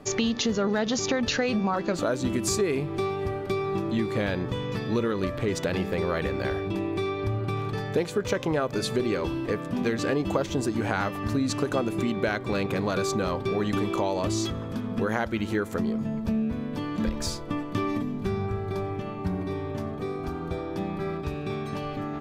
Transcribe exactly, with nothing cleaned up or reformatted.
Speech is a registered trademark of... So as you can see, you can literally paste anything right in there. Thanks for checking out this video. If there's any questions that you have, please click on the feedback link and let us know, or you can call us. We're happy to hear from you. Thanks.